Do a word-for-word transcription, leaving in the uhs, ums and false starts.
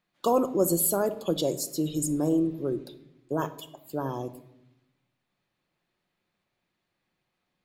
Gone was a side project to his main group, Black Flag.